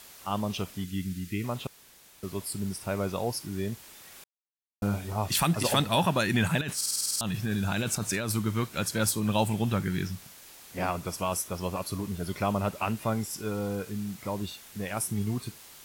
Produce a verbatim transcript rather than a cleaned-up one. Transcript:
A-Mannschaft, die gegen die B-Mannschaft, so hat es zumindest teilweise ausgesehen. Äh, ja, ich fand, also ich auch, fand auch, aber in den Highlights gar nicht. In den Highlights hat es eher so gewirkt, als wäre es so ein Rauf und Runter gewesen. Ja, und das war's, das war's absolut nicht. Also klar, man hat anfangs, äh, in, glaube ich, in der ersten Minute